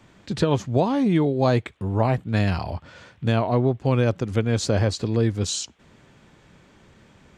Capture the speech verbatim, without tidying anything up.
to tell us why are you awake right now. Now, I will point out that Vanessa has to leave us